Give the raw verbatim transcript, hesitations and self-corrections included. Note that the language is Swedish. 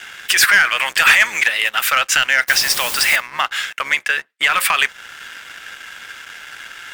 själva. De tar hem grejerna för att sen öka sin status hemma. De är inte, i alla fall i